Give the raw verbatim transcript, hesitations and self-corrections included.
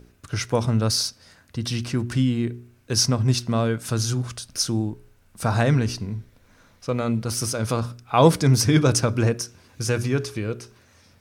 gesprochen, dass die G Q P es noch nicht mal versucht zu verheimlichen, sondern dass das einfach auf dem Silbertablett serviert wird